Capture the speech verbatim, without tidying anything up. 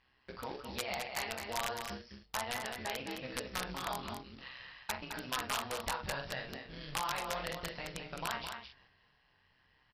Cool. Yeah, and it was, I don't know, maybe because my mum, I think because my mum was that person, I wanted the same thing for my child.